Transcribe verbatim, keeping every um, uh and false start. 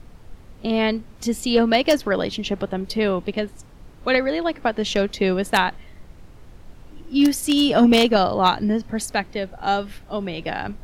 and to see Omega's relationship with them too, because what I really like about the show too is that you see Omega a lot in the perspective of Omega